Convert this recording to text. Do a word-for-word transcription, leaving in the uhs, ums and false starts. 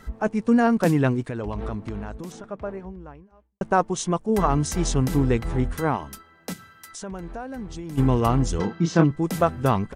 At ito na ang kanilang ikalawang kampyonato sa kaparehong lineup matapos makuha ang Season two Leg three crown. Samantalang Jamie Malonzo, isang putback dunk